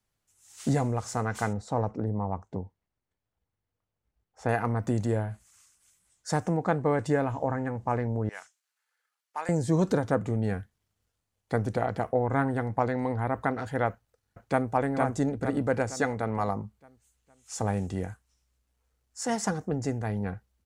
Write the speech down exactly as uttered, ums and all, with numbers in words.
Ia melaksanakan sholat lima waktu. Saya amati dia. Saya temukan bahwa dialah orang yang paling mulia, paling zuhud terhadap dunia. Dan tidak ada orang yang paling mengharapkan akhirat dan paling rajin beribadah siang dan malam selain dia. Saya sangat mencintainya.